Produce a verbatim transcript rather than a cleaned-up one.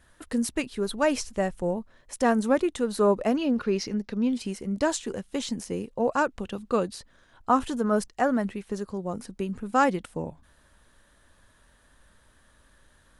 Conspicuous waste, therefore, stands ready to absorb any increase in the community's industrial efficiency or output of goods, after the most elementary physical wants have been provided for.